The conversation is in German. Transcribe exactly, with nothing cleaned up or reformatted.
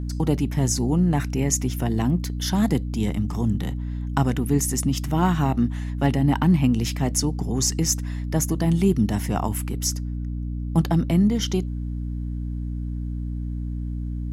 oder die Person, nach der es dich verlangt, schadet dir im Grunde, aber du willst es nicht wahrhaben, weil deine Anhänglichkeit so groß ist, dass du dein Leben dafür aufgibst. Und am Ende steht